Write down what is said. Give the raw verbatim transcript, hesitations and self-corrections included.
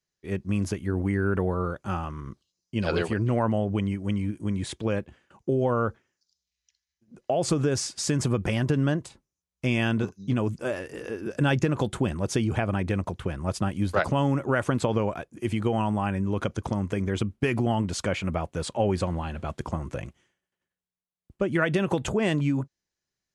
it means that you're weird, or, um, you know, yeah, if you're normal when you, when you, when you split, or also this sense of abandonment and, you know, uh, an identical twin. Let's say you have an identical twin. Let's not use the right. clone reference. Although if you go online and look up the clone thing, there's a big, long discussion about this, always online about the clone thing. But your identical twin, you